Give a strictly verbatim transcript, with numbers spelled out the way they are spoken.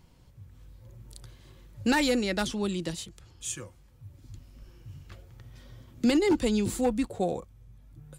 Na ye ne da so leadership. Sure. Mene mpanyimfo bi ko